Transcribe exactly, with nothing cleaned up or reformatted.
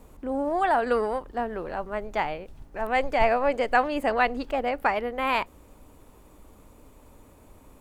รู้เรารู้เรารู้เรามั่นใจเรามั่นใจว่ามันจะต้องมีสักวันที่แกได้ไปแน่